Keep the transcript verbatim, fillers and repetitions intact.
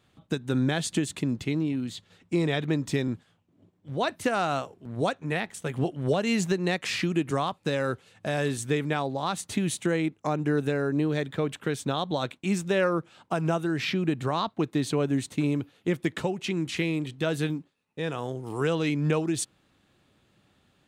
the, the mess just continues in Edmonton. What uh, what next? Like, what what is the next shoe to drop there as they've now lost two straight under their new head coach, Chris Knoblauch? Is there another shoe to drop with this Oilers team if the coaching change doesn't, you know, really notice?